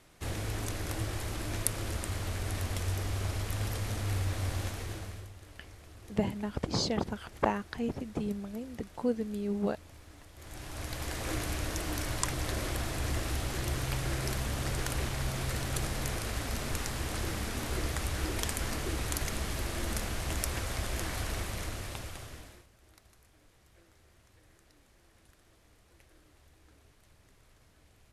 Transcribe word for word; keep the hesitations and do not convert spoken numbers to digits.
Dehneɣ ticcert ɣef tɛeqqayt i d-yemɣin deg udem-iw.